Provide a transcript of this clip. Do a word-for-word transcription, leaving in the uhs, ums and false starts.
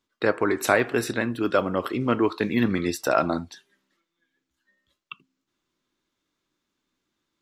Der Polizeipräsident wird aber noch immer durch den Innenminister ernannt.